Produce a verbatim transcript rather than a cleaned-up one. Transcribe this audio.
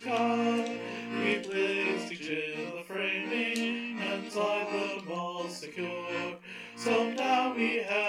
God, we place to chill the framing and tie the walls secure. So now we have